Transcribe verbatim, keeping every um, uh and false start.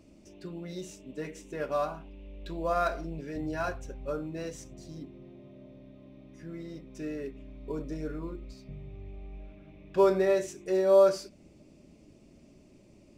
tuis dextera, tua inveniat omnes qui, qui te oderunt, pones eos